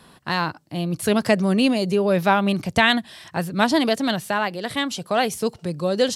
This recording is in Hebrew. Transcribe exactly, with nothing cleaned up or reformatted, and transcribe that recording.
המצרים הקדמונים הדירו איבר מין קטן, אז מה שאני בעצם מנסה להגיד לכם, שכל העיסוק בגודל